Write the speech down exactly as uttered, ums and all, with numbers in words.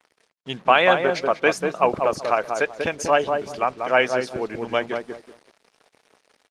In Bayern wird stattdessen auf das Kfz-Kennzeichen des Landkreises vor die Nummer geführt.